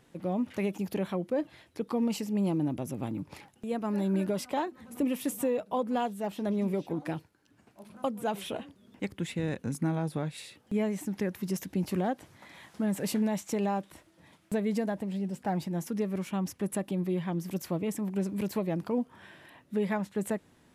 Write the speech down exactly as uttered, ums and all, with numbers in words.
tak jak niektóre chałupy, tylko my się zmieniamy na bazowaniu. Ja mam na imię Gośka, z tym, że wszyscy od lat zawsze na mnie mówią Kulka. Od zawsze. Jak tu się znalazłaś? Ja jestem tutaj od dwudziestu pięciu lat. Mając osiemnaście lat, zawiedziona tym, że nie dostałam się na studia, wyruszałam z plecakiem, wyjechałam z Wrocławia. Jestem w ogóle wrocławianką. Wyjechałam z plecakiem.